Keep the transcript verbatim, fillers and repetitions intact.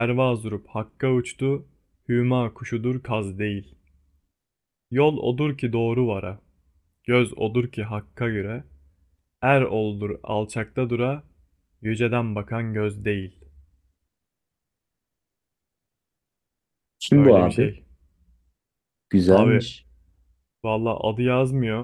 Pervaz durup hakka uçtu, hüma kuşudur kaz değil. Yol odur ki doğru vara, göz odur ki hakka göre, er oldur alçakta dura, yüceden bakan göz değil. Kim bu Öyle bir abi? şey. Abi Güzelmiş. valla adı yazmıyor